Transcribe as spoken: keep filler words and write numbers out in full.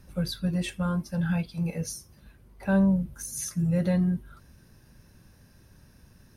for Swedish mountain hiking is Kungsleden.